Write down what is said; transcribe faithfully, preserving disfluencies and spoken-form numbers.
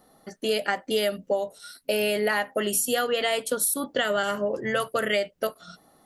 a tiempo, eh, la policía hubiera hecho su trabajo, lo correcto,